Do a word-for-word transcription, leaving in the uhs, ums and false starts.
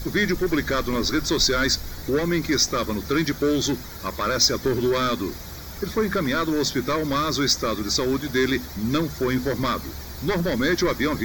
No vídeo publicado nas redes sociais, o homem que estava no trem de pouso aparece atordoado. Ele foi encaminhado ao hospital, mas o estado de saúde dele não foi informado. Normalmente o avião